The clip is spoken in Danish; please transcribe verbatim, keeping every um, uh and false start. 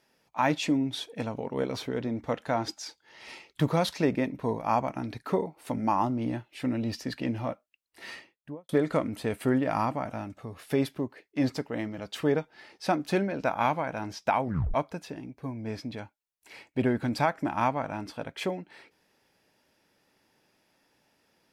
iTunes, eller hvor du ellers hører din podcast. Du kan også klikke ind på arbejderen punktum d k for meget mere journalistisk indhold. Du er også velkommen til at følge Arbejderen på Facebook, Instagram eller Twitter, samt tilmelde dig Arbejderens daglige opdatering på Messenger. Vil du i kontakt med Arbejderens redaktion,